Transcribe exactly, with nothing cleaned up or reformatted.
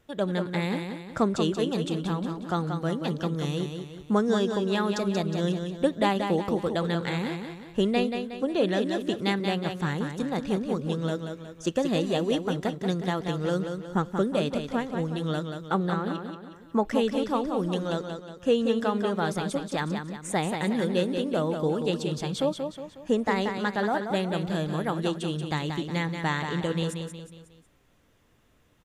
Đông Nam Á không chỉ với ngành truyền thống còn với ngành công nghệ, mọi người cùng nhau tranh giành người đất đai của khu vực Đông Nam Á. Hiện nay, vấn đề lớn nhất Việt Nam đang gặp phải chính là thiếu nguồn nhân lực, chỉ có thể giải quyết bằng cách nâng cao tiền lương hoặc vấn đề thất thoát nguồn nhân lực. Ông nói, một khi thiếu thốn nguồn nhân lực, khi nhân công đưa vào sản xuất chậm, sẽ ảnh hưởng đến tiến độ của dây chuyền sản xuất. Hiện tại, Macalot đang đồng thời mở rộng dây chuyền tại Việt Nam và Indonesia.